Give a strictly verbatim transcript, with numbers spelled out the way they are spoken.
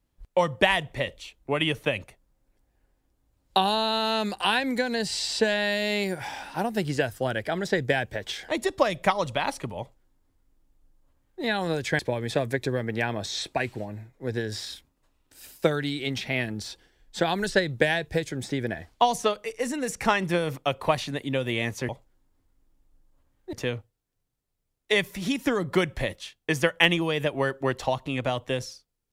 or bad pitch? What do you think? Um, I'm going to say, I don't think he's athletic. I'm going to say bad pitch. I did play college basketball. Yeah, I don't know the transfer. We saw Victor Wembanyama spike one with his thirty-inch hands. So I'm going to say bad pitch from Stephen A. Also, isn't this kind of a question that you know the answer to? If he threw a good pitch, is there any way that we're we're talking about this?